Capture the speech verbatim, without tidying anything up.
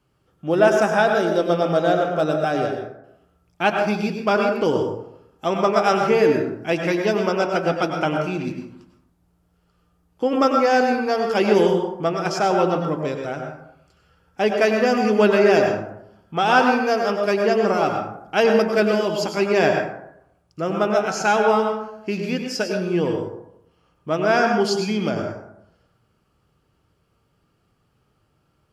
mula sa hanay ng mga mananampalataya. At higit pa rito, ang mga anghel ay kanyang mga tagapagtangkilik. Kung mangyari ngang kayo, mga asawa ng propeta, ay kanyang hiwalayan, maari ngang ang kanyang rab ay magkaloob sa kanya ng mga asawang higit sa inyo, mga Muslima.